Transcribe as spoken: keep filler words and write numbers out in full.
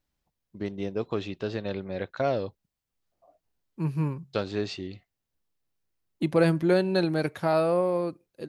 vendiendo cositas en el mercado. Ujú. Entonces sí. Y por ejemplo, en el mercado, eh,